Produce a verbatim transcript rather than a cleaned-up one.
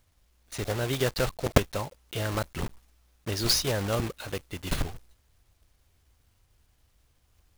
C'est un navigateur compétent et un matelot, mais aussi un homme avec des défauts.